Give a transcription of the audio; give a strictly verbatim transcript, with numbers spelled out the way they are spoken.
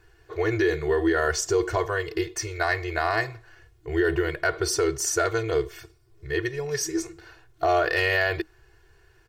Quindon, where we are still covering eighteen ninety-nine. And we are doing episode seven of maybe the only season. Uh, and